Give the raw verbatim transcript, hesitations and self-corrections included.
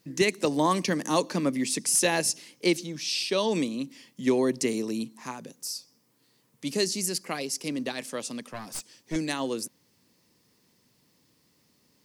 predict the long-term outcome of your success if you show me your daily habits. Because Jesus Christ came and died for us on the cross, who now lives